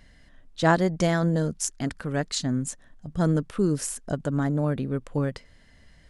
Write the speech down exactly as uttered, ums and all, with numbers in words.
jotted down notes and corrections upon the proofs of the Minority Report.